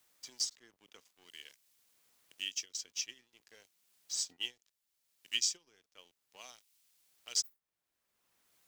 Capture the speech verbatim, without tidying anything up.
Рождественская бутафория. Вечер сочельника, снег, веселая толпа.